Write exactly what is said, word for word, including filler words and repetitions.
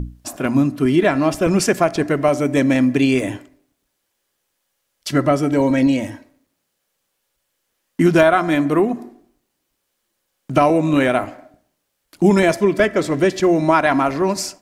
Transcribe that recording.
Mântuirea noastră nu se face pe bază de membrie, ci pe bază de omenie. Iuda era membru, dar om nu era. Unul i-a spus, tai că să vezi ce om mare am ajuns,